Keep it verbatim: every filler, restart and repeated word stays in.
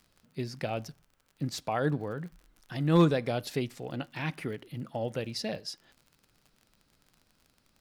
is God's inspired word. I know that God's faithful and accurate in all that he says.